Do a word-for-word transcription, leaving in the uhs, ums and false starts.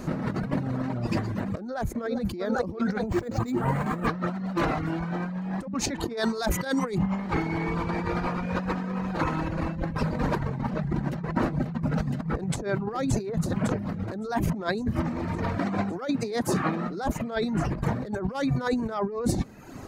And left nine again at one hundred fifty. Double chicane, left Henry. And turn right eight and left nine. Right eight, left nine, and the right nine narrows.